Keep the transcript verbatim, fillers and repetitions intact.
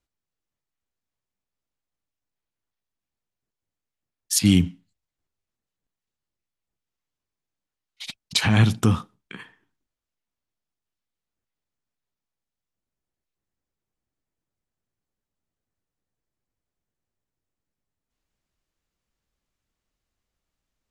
Sì, certo.